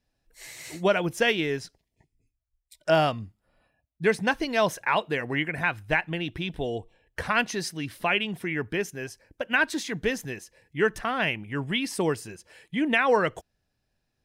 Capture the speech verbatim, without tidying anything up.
what I would say is, um, there's nothing else out there where you're going to have that many people consciously fighting for your business, but not just your business, your time, your resources. You now are a